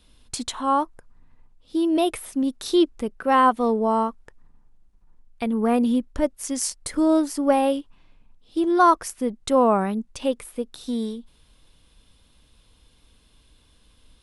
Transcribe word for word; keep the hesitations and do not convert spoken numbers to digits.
to talk, he makes me keep the gravel walk. And when he puts his tools away, he locks the door and takes the key.